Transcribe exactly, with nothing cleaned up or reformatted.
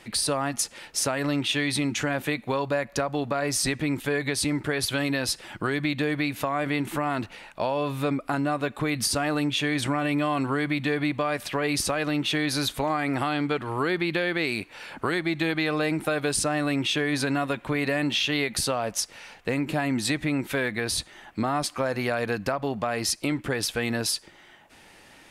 Sights, Sailing Shoes in traffic, well back double base, Zipping Fergus, Impress Venus, Ruby Doobie five in front of um, Another Quid, Sailing Shoes running on, Ruby Doobie by three, Sailing Shoes is flying home, but Ruby Doobie, Ruby Doobie a length over Sailing Shoes, Another Quid and She Excites. Then came Zipping Fergus, Masked Gladiator, double base, Impress Venus.